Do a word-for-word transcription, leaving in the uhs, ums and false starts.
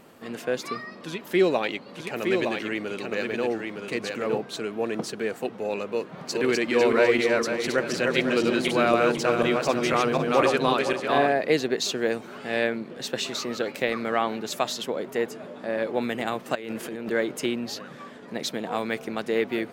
in the first team. Does it feel like you, you kind of live in the dream a little bit? I mean, all kids grow up sort of wanting to be a footballer, but to do it at your age, to represent England as well, to have the new contract, what is it like? Uh, it is a bit surreal, um, especially since it came around as fast as what it did. Uh, one minute I was playing for the under eighteens, next minute I was making my debut.